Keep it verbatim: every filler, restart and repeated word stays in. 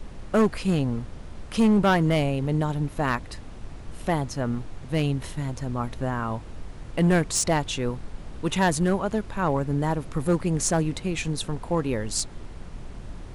O king, king by name and not in fact, phantom, vain phantom art thou, inert statue, which has no other power than that of provoking salutations from courtiers.